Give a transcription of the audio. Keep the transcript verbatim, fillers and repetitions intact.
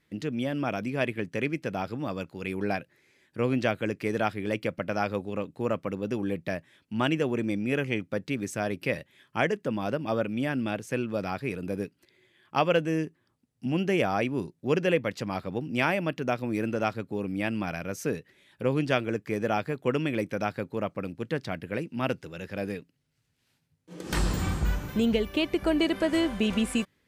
என்று மியான்மர் அதிகாரிகள் தெரிவித்ததாகவும் அவர் கூறியுள்ளார். ரோஹிஞ்சாக்களுக்கு எதிராக இழைக்கப்பட்டதாக கூற கூறப்படுவது உள்ளிட்ட மனித உரிமை மீறல்கள் பற்றி விசாரிக்க அடுத்த மாதம் அவர் மியான்மர் செல்வதாக இருந்தது. அவரது முந்தைய ஆய்வு ஒருதலை பட்சமாகவும் நியாயமற்றதாகவும் இருந்ததாக கூறும் மியான்மர் அரசு ரோஹிஞ்சாக்களுக்கு எதிராக கொடுமை இழைத்ததாக கூறப்படும் குற்றச்சாட்டுகளை மறுத்து வருகிறது. நீங்கள் கேட்டுக்கொண்டிருப்பது பிபிசி